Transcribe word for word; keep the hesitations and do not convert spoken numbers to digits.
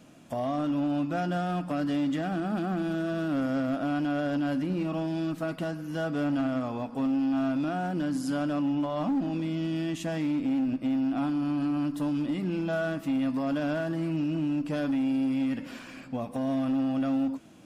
قالوا بلى قد جاءنا نذير فكذبنا وقلنا ما نزل الله من شيء إن أنتم إلا في ضلال كبير وقالوا لو